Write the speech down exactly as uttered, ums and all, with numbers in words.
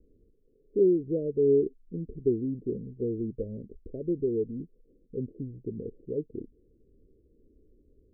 Sail rather into the region where we balance probabilities and choose the most likely.